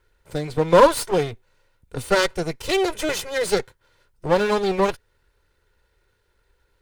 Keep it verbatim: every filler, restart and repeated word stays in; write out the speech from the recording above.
things, but mostly the fact that the king of Jewish music, the one and only Mordechai